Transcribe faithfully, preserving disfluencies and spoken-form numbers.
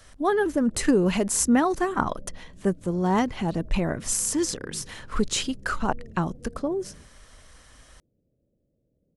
One of them, too, had smelled out that the lad had a pair of scissors, which he cut out the clothes.